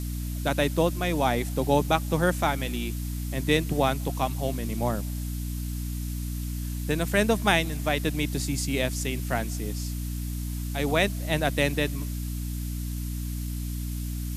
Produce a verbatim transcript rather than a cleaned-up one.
that I told my wife to go back to her family and didn't want to come home anymore. Then a friend of mine invited me to C C F Saint Francis. I went and attended